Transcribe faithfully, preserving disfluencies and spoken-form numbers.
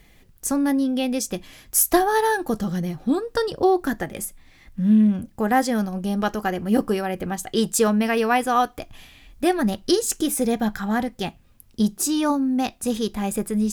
そんな人間でして、伝わらんことがね本当に多かったです。うん、こうラジオの現場とかでもよく言われてました。一音目が弱いぞって。でもね、意識すれば変わるけん、一音目ぜひ大切に